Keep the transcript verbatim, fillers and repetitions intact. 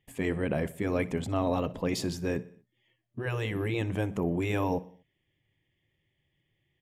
favorite. I feel like there's not a lot of places that really reinvent the wheel